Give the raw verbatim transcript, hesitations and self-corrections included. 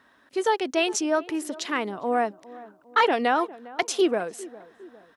She's like a dainty old piece of china, or a, I don't know, a tea rose.